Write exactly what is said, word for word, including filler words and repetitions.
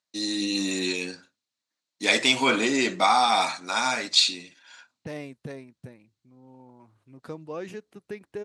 E, e aí tem rolê, bar, night. Tem, tem, tem. No, no Camboja tu tem que ter